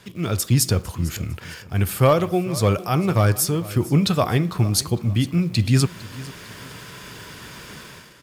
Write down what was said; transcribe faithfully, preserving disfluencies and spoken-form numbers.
als Riester prüfen. Eine Förderung soll Anreize für untere Einkommensgruppen bieten, die diese